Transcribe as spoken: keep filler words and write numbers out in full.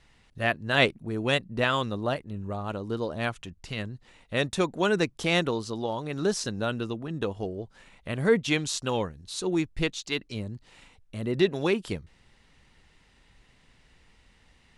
That night we went down the lightning rod a little after ten and took one of the candles along and listened under the window hole and heard Jim snoring, so we pitched it in, and it didn't wake him.